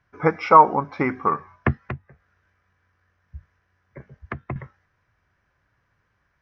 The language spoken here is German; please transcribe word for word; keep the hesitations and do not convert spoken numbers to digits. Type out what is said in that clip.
Petschau und Tepl.